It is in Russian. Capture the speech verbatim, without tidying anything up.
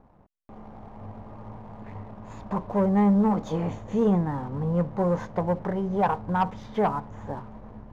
Спокойной ночи, Афина. Мне было с тобой приятно общаться.